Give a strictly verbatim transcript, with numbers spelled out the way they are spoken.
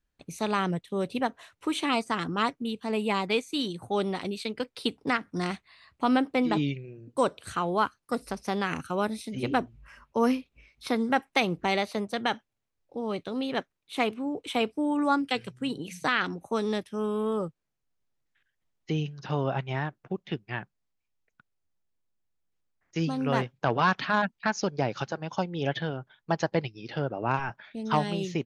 อิสลามอะเธอที่แบบผู้ชายสามารถมีภรรยาได้สี่คนนะอันนี้ฉันก็คิดหนักนะเพราะมันเป็นแบบจริงกฎเขาอะกฎศาสนาเขาว่าฉันจริงจะแบบโอ๊ยฉันแบบแต่งไปแล้วฉันจะแบบโอ้ยต้องมีแบบใช้ผู้ใช้ผู้ร่วมกันอืกับผู้หญิงอีกสามมคนนะเธอจริงเธออันเนี้ยพูดถึงอ่ะจริงเลยมันแบบแต่ว่าถ้าถ้าส่วนใหญ่เขาจะไม่ค่อยมีแล้วเธอมันจะเป็นอย่างนี้เธอแบบว่ายังไงเขามีสิทธิ์